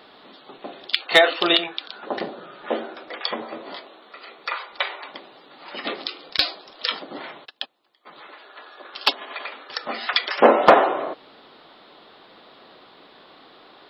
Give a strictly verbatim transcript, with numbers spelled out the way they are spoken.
carefully.